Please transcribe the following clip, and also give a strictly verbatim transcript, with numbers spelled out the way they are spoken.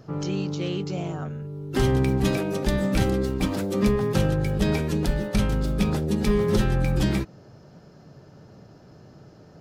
D J Dam.